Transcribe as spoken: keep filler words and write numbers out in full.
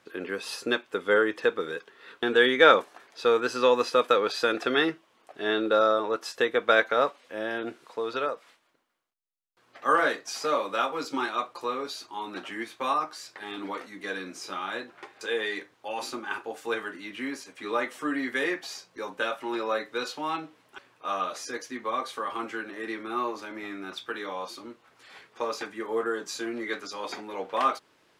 and just snip the very tip of it. And there you go. So this is all the stuff that was sent to me, and uh, let's take it back up and close it up. Alright, so that was my up close on the juice box and what you get inside. It's a awesome apple flavored e-juice. If you like fruity vapes, you'll definitely like this one. Uh, sixty bucks for one hundred eighty mils, I mean, that's pretty awesome. Plus, if you order it soon, you get this awesome little box.